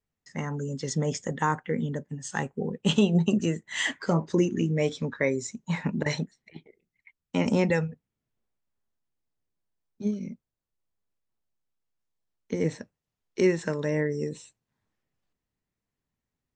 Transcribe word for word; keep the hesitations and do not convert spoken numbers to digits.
family and just makes the doctor end up in the psych ward. He just completely make him crazy. Like, and end up, yeah, it's it's hilarious.